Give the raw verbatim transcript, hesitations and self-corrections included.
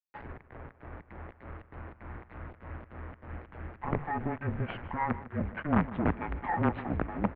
I have already described the tools of the possible.